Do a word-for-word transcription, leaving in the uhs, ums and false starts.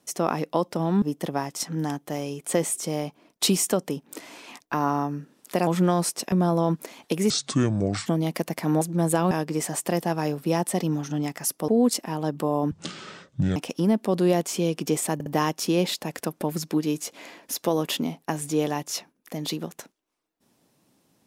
To aj o tom vytrvať na tej ceste čistoty. A teda možnosť malo, existuje možno nejaká taká možnosť zaujímavá, kde sa stretávajú viacerí, možno nejaká spolupúť, alebo nejaké iné podujatie, kde sa dá tiež takto povzbudiť spoločne a zdieľať ten život.